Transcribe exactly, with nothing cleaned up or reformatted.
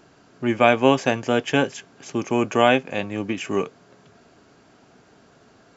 Revival Centre Church Soo Chow Drive and New Bridge Road